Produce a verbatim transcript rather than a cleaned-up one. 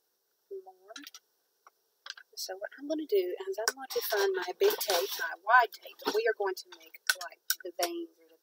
more. So what I'm going to do is I'm going to find my big tape, my wide tape, and we are going to make like the veins or the